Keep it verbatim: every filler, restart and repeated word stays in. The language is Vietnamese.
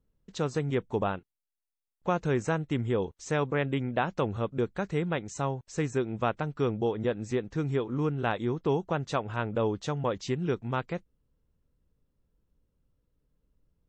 cho doanh nghiệp của bạn. Qua thời gian tìm hiểu, ét e o Branding đã tổng hợp được các thế mạnh sau. Xây dựng và tăng cường bộ nhận diện thương hiệu luôn là yếu tố quan trọng hàng đầu trong mọi chiến lược marketing.